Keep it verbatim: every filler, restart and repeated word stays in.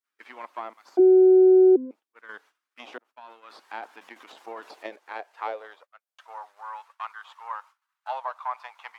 If you want to find my on Twitter, be sure to follow us at the Duke of Sports and at Tyler's underscore world underscore. All of our content can be